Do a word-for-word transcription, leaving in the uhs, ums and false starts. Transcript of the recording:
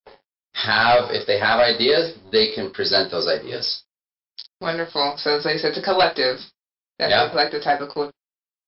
have, if they have ideas, they can present those ideas. Wonderful. So, so it's a collective. That's yeah. a collective type of cool.